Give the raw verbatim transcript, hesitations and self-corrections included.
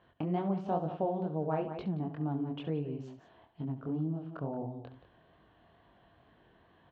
And then we saw the fold of a white tunic among the trees and a gleam of gold.